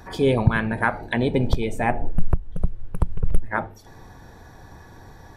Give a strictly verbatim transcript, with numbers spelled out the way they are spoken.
K ของมันนะครับอันนี้เป็น เค แซด นะครับ